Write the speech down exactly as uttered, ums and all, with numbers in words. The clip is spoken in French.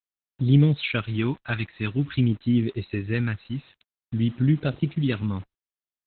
L'immense chariot, avec ses roues primitives et ses ais massifs, lui plut particulièrement.